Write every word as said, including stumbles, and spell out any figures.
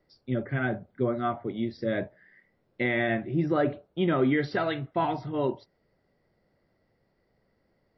you know, kind of going off what you said. And he's like, you know, you're selling false hopes.